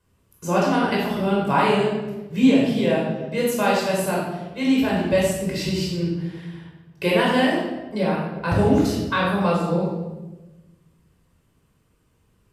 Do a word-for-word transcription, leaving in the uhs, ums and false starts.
Sollte man einfach hören, weil wir hier, wir zwei Schwestern, wir liefern die besten Geschichten. Generell, ja, Punkt. Einfach mal so.